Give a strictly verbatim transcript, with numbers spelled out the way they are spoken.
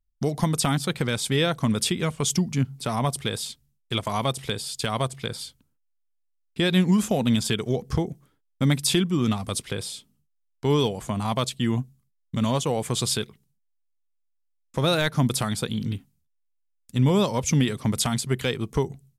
hvor kompetencer kan være svære at konvertere fra studie til arbejdsplads, eller fra arbejdsplads til arbejdsplads. Her er det en udfordring at sætte ord på, hvad man kan tilbyde en arbejdsplads, både over for en arbejdsgiver, men også over for sig selv. For hvad er kompetencer egentlig? En måde at opsummere kompetencebegrebet på